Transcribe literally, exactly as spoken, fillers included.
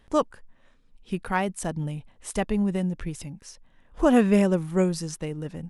Look!" he cried suddenly, stepping within the precincts. "What a vale of roses they live in!